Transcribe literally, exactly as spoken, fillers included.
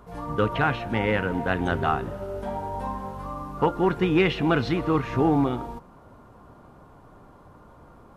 do qash me erën dal nga dal. Po kur ti jesh mërzitur shumë,